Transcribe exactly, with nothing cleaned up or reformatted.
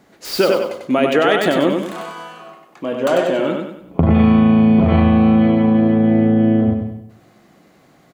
So, my dry tone, my dry tone